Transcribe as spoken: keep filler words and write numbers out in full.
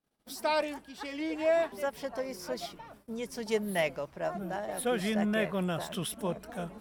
W starym Kisielinie. Zawsze to jest coś niecodziennego, prawda? Coś innego nas tu spotka.